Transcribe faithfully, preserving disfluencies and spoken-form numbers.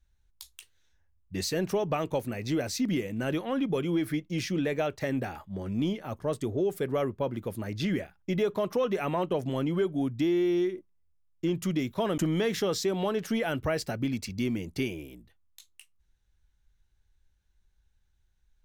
The Central Bank of Nigeria C B N na the only body wey fit issue legal tender money across the whole Federal Republic of Nigeria. E dey control the amount of money wey go dey into the economy to make sure say monetary and price stability dey maintained.